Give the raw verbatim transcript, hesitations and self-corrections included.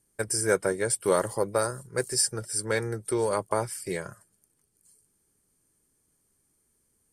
με τις διαταγές του Άρχοντα με τη συνηθισμένη του απάθεια.